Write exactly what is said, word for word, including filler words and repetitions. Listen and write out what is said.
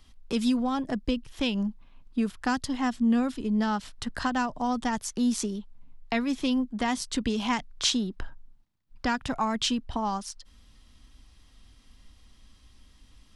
If you want a big thing, you've got to have nerve enough to cut out all that's easy, everything that's to be had cheap. Doctor Archie paused.